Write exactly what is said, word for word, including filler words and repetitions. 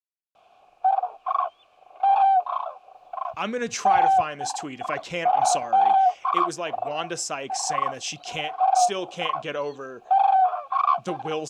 I'm going to try to find this tweet. If I can't, I'm sorry. It was like Wanda Sykes saying that she can't, still can't get over the Will